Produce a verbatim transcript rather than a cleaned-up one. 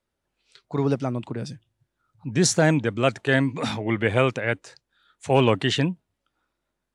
প্লানত কৰি আছে This time the blood camp will be held at four locations